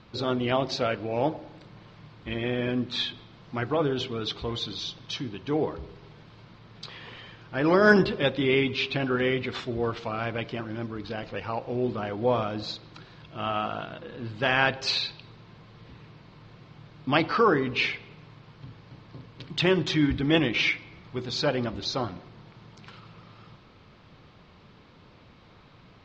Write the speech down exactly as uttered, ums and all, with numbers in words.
was on the outside wall, and my brother's was closest to the door. I learned at the age, tender age of four or five, I can't remember exactly how old I was, uh, that my courage tend to diminish with the setting of the sun.